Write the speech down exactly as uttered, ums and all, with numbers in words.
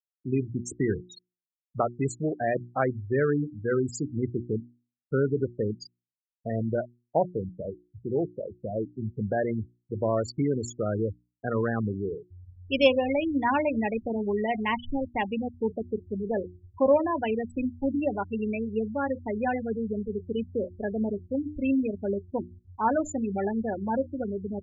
lived experience, but this will add a very, very significant further defence and uh, offence, I should also say, in combating the virus here in Australia and around the world. இதேவேளை நாளை நடைபெறவுள்ள national cabinet கூட்டத்திற்கு முதல் corona வைரஸின் புதிய வகையினை எவ்வாறு கையாளுவது என்பது குறித்து பிரதமருக்கும் பிரீமியர்களுக்கும் ஆலோசனை வழங்க மருத்துவ நிபுணர்